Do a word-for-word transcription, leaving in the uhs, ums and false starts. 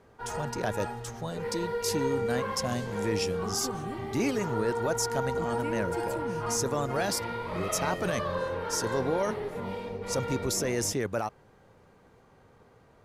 twenty, I've had twenty-two nighttime visions dealing with what's coming on America. Civil unrest, it's happening. Civil war, some people say is here, but I'll